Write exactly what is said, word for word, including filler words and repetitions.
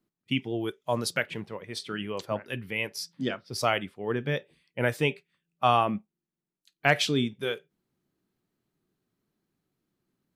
people with on the spectrum throughout history who have helped right. advance yeah. society forward a bit. And I think um, actually the